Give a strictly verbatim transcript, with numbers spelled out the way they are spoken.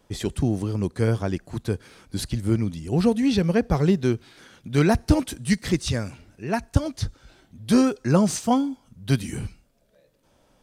et surtout ouvrir nos cœurs à l'écoute de ce qu'il veut nous dire. Aujourd'hui, j'aimerais parler de, de l'attente du chrétien, l'attente de l'enfant de Dieu.